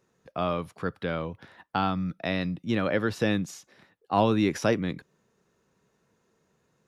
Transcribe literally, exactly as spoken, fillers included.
of crypto. Um, and, you know, ever since all of the excitement